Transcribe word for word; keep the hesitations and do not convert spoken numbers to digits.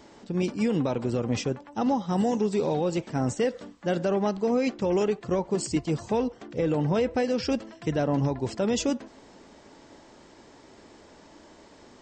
ایون برگزار می شد. اما همان روز آغاز کنسرت در درآمدگاه های تالار کراکو سیتی هال اعلان های پیدا شد که در آنها گفته می شد